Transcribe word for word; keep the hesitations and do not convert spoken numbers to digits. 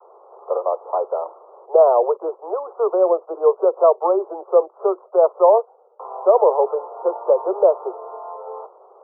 Better not tie down. Now, with this new surveillance video of just how brazen some church thefts are, some are hoping to send a message.